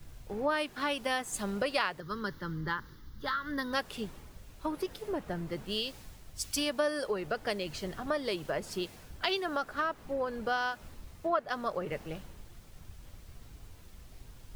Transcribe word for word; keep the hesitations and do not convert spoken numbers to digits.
ꯋꯥꯏꯐꯥꯏꯗ ꯁꯝꯕ ꯌꯥꯗꯕ ꯃꯇꯝꯗ ꯌꯥꯝꯅ ꯉꯛꯈꯤ꯫ ꯍꯧꯖꯤꯛꯀꯤ ꯃꯇꯝꯗꯗꯤ ꯁ꯭ꯇꯦꯕꯜ ꯑꯣꯏꯕ ꯀꯅꯦꯛꯁꯟ ꯑꯃ ꯂꯩꯕ ꯑꯁꯤ ꯑꯩꯅ ꯃꯈꯥ ꯄꯣꯟꯕ ꯄꯣꯠ ꯑꯃ ꯑꯣꯏꯔꯛꯂꯦ꯫